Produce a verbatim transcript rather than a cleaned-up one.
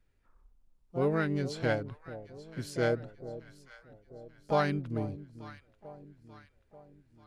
Lowering his head, he said, "Find me."